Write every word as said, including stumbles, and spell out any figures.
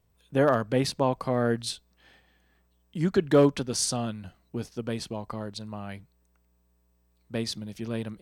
There are baseball cards. You could go to the sun with the baseball cards in my basement if you laid them